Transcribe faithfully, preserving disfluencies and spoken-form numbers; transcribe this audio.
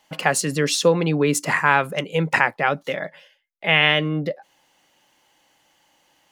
podcast is there's so many ways to have an impact out there. And